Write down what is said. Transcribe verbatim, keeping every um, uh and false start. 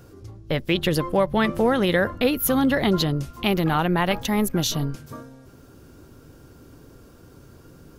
It features a four point four liter eight-cylinder engine and an automatic transmission.